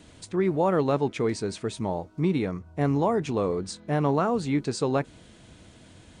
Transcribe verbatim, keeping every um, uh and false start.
three water level choices for small, medium, and large loads and allows you to select